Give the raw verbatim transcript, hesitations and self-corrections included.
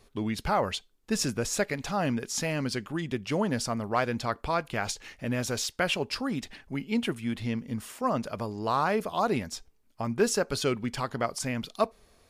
Louise Powers. This is the second time that Sam has agreed to join us on the Ride and Talk podcast, and as a special treat, we interviewed him in front of a live audience. On this episode, we talk about Sam's up